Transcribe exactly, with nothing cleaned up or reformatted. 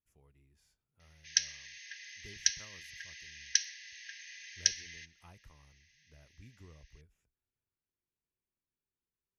forties. Uh, and um, Dave Chappelle is the fucking legend and icon that we grew up with.